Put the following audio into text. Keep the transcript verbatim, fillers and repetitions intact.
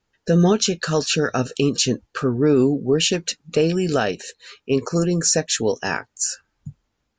The Moche culture of ancient Peru worshipped daily life, including sexual acts.